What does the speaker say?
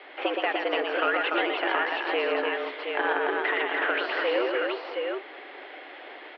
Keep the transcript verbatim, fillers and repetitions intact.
I think that's an encouragement to us to um, kind of pursue